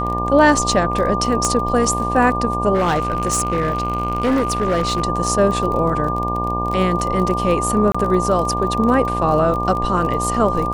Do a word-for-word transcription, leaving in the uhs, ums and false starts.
The last chapter attempts to place the fact of the life of the spirit in its relation to the social order, and to indicate some of the results which might follow upon its healthy